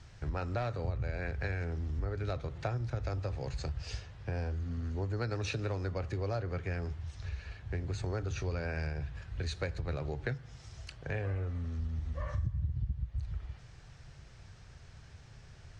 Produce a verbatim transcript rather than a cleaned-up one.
Il mandato, guarda, eh, eh, mi avete dato tanta tanta forza. Eh, ovviamente non scenderò nei particolari perché in questo momento ci vuole rispetto per la coppia. Eh,